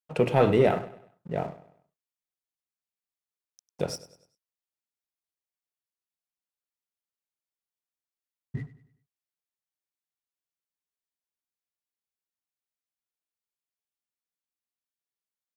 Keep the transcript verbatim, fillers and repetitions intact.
Total leer. Ja. Das